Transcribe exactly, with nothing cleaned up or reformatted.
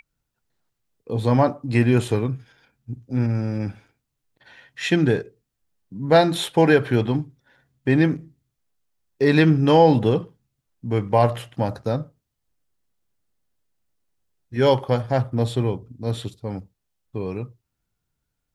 O zaman geliyor sorun. Hmm, Şimdi ben spor yapıyordum. Benim elim ne oldu? Böyle bar tutmaktan. Yok ha, ha nasıl oldu? Nasıl tamam. Doğru.